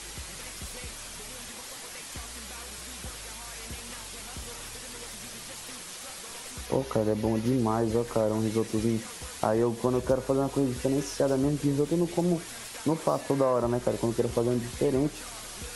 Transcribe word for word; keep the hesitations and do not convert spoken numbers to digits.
Pô, cara, é bom demais, ó, cara, um risotozinho. Aí eu, quando eu quero fazer uma coisa diferenciada mesmo, que risoto eu não como, não faço toda hora, né, cara? Quando eu quero fazer um diferente,